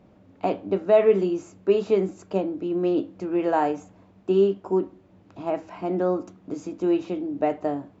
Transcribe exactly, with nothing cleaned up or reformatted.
at the very least patients can be made to realise they could have handled the situation better